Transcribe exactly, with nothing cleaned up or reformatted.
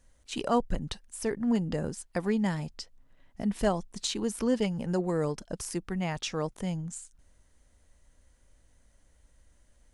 She opened certain windows every night and felt that she was living in the world of supernatural things.